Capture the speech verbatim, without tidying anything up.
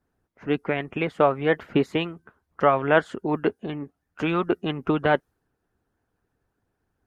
Frequently, Soviet fishing trawlers would intrude into the